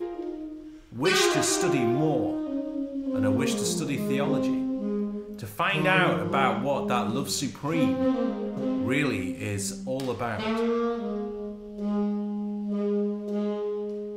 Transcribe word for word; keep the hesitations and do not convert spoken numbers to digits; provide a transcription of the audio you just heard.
wish to study more, and a wish to study theology, to find out about what that love supreme really is all about.